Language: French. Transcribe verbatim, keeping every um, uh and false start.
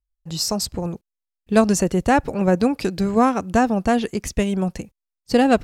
du sens pour nous. Lors de cette étape, on va donc devoir davantage expérimenter. Cela va